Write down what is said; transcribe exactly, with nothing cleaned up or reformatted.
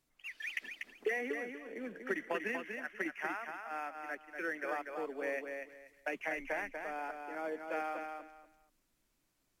Yeah, he was, he was pretty positive, uh, pretty calm, um, you know, considering the last quarter where they came back. But, you know, it's, um,